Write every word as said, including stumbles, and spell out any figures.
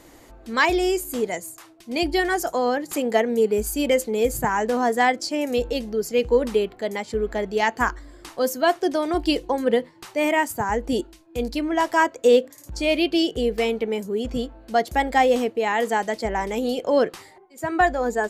Miley Cyrus. Nick Jonas और singer मिली Cyrus ने साल दो हज़ार छह में एक दूसरे को डेट करना शुरू कर दिया था। उस वक्त दोनों की उम्र तेरह साल थी। इनकी मुलाकात एक चैरिटी इवेंट में हुई थी। बचपन का यह प्यार ज़्यादा चला नहीं और दिसंबर दो हज़ार